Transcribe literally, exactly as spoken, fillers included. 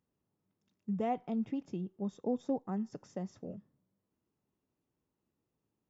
that entreaty was also unsuccessful